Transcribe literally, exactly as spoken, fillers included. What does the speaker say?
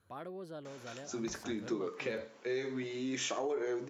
पाडवो जालो जाल्यार So basically you took a cab. Eh, we showered everything.